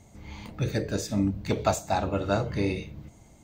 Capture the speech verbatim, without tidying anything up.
vegetación que pastar, ¿verdad? Que